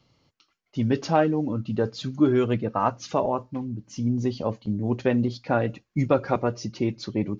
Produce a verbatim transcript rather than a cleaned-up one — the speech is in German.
Die Mitteilung und die dazugehörige Ratsverordnung beziehen sich auf die Notwendigkeit, Überkapazität zu reduzieren.